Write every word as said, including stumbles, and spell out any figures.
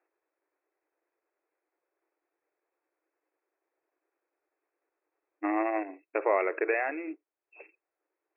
اه اتفقوا على كده يعني.